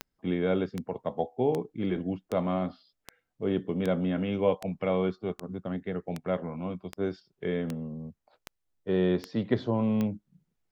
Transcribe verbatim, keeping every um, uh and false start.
utilidad les importa poco y les gusta más, oye, pues mira, mi amigo ha comprado esto, yo también quiero comprarlo, ¿no? Entonces, eh, eh, sí que son